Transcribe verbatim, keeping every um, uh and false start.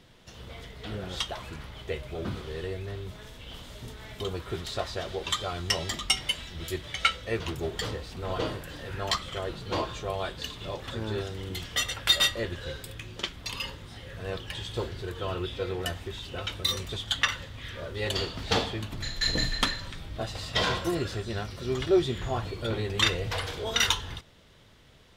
you know, stuff with dead water really, and then when we couldn't suss out what was going wrong, we did every water test, nit nitrates, nitrites, oxygen, yeah. everything. And I was just talking to the guy who does all our fish stuff, and then just at the end of it, said to him, that's, that's weird, he said, you know, because we was losing pike early in the year. What?